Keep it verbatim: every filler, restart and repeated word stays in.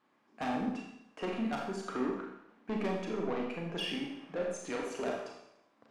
and, taking up his crook, began to awaken the sheep that still slept.